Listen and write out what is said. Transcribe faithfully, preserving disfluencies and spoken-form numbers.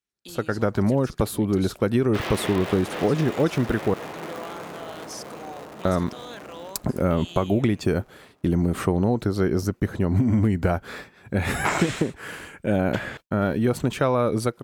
Когда ты моешь посуду или складируешь посуду, то есть очень, очень прикольно. Эм, э, погуглите, или мы в шоу-ноуты за, запихнем. Мы, да. Ее сначала закрыли.